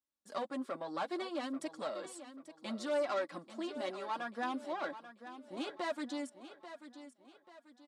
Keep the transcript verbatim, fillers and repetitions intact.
is open from eleven a m to close. Enjoy our complete menu on our ground floor. Need beverages? Need beverages? Need beverages?